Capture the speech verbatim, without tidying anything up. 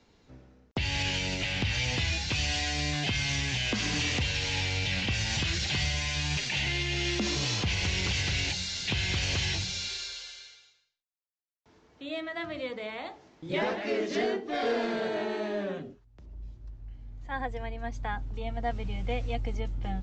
ビーエムダブリュー で約じゅっぷん。さあ始まりました ビーエムダブリュー で約じゅっぷん。